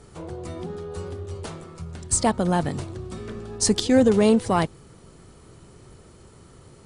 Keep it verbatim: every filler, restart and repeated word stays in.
Step eleven. Secure the rain fly